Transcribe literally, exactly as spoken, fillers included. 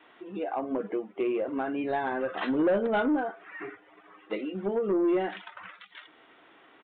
Cái ông mà trụ trì ở Manila, cái ông lớn lắm á, tỷ phú nuôi á.